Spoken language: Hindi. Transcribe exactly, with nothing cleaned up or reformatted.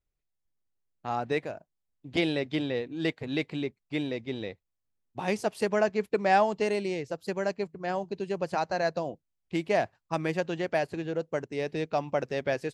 हाँ देखा। गिन ले गिन ले, लिख लिख लिख, गिन ले गिन ले। भाई सबसे बड़ा गिफ्ट मैं हूं तेरे लिए, सबसे बड़ा गिफ्ट मैं हूं कि तुझे बचाता रहता हूँ। ठीक है, हमेशा तुझे पैसे की जरूरत पड़ती है, तुझे कम पड़ते हैं पैसे,